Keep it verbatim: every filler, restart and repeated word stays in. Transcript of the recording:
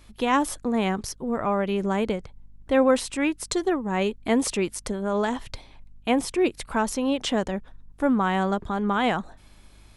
Gas lamps were already lighted. There were streets to the right and streets to the left, and streets crossing each other for mile upon mile.